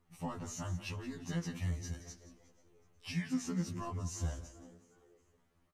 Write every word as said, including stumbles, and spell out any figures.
find a sanctuary and dedicate it. Judas and his brothers said,